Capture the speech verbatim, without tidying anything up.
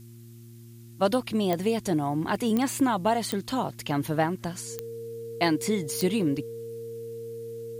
Var dock medveten om att inga snabba resultat kan förväntas. En tidsrymd